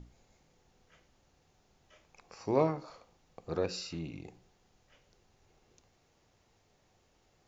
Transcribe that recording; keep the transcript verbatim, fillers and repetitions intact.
флаг россии.